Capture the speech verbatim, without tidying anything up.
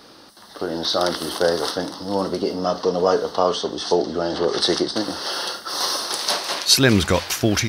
Put it in the Sainsbury's bag, I think. You want to be getting mugged on the way to the post office, forty grand's worth of tickets, don't you? Slim's got forty